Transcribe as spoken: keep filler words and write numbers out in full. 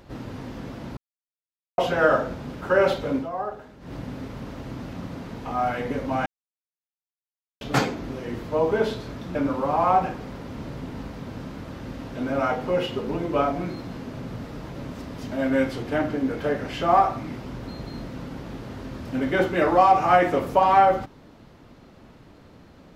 Crosshair crisp and dark. I get my the focused in the rod, and then I push the blue button, and it's attempting to take a shot, and it gives me a rod height of five.